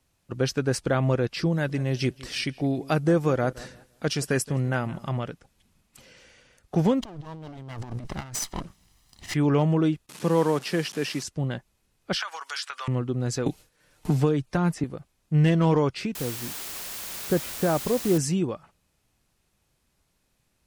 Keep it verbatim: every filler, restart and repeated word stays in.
Vorbește despre amărăciunea din Egipt și cu adevărat acesta este un neam amărât. Cuvântul Domnului mi-a vorbit astfel. Fiul omului prorocește și spune: așa vorbește Domnul Dumnezeu, văitați-vă, nenorocită zi, căci se apropie ziua